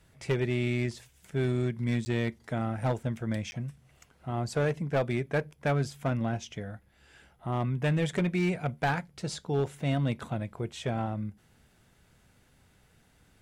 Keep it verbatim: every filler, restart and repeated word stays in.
activities, food, music, uh, health information. Uh, so I think that'll be that. That was fun last year. Um, then there's going to be a back to school family clinic, which um,